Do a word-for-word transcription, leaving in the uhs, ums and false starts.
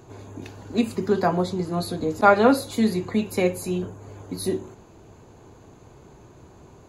if the clothes I'm washing is not so dirty. So I'll just choose the quick thirty. It will